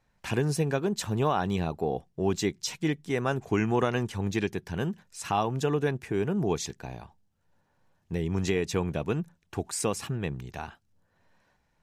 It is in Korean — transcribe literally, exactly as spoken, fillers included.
다른 생각은 전혀 아니하고 오직 책 읽기에만 골몰하는 경지를 뜻하는 사음절로 된 표현은 무엇일까요? 네, 이 문제의 정답은 독서 삼매입니다.